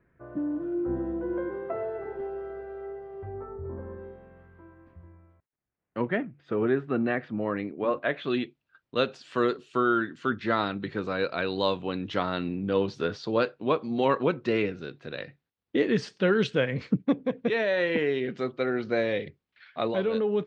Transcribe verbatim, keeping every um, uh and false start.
Okay, so it is the next morning. Well, actually, let's for for for John because I I love when John knows this. So what what more what day is it today? It is Thursday. Yay! It's a Thursday. I love it. I don't it. know what